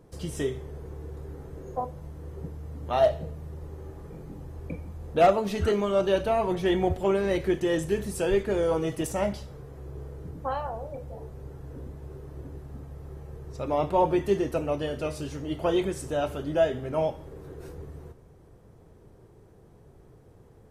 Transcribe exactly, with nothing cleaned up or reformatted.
Qui c'est? Ouais. Mais avant que j'éteigne mon ordinateur, avant que j'aie mon problème avec le T S deux, tu savais qu'on était cinq? Ah ouais, d'accord. Ça m'a un peu embêté d'éteindre l'ordinateur, ils croyaient que c'était la fin du live, mais non.